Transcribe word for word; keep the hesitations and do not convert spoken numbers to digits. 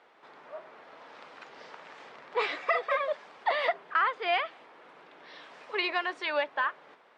Ashe, what are you gonna do with that?